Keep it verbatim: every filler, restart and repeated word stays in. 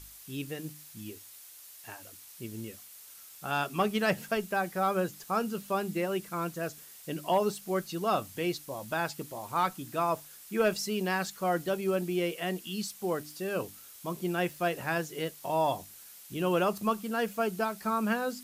Even you, Adam. Even you. Uh, Monkey Knife Fight dot com has tons of fun daily contests in all the sports you love. Baseball, basketball, hockey, golf, U F C, NASCAR, W N B A, and esports too. Monkey Knife Fight has it all. You know what else Monkey Knife Fight dot com has?